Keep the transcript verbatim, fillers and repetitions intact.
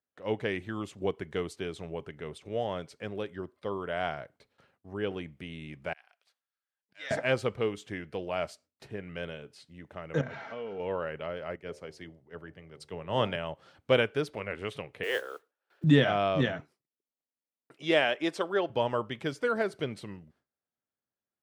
okay, here's what the ghost is and what the ghost wants, and let your third act really be that. Yeah. As, as opposed to the last ten minutes, you kind of like, oh, all right, I, I guess I see everything that's going on now. But at this point, I just don't care. Yeah, um, yeah. Yeah, it's a real bummer because there has been some